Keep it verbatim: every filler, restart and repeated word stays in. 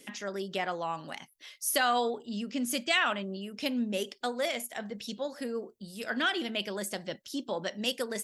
naturally get along with. So you can sit down and you can make a list of the people who you, or not even make a list of the people, but make a list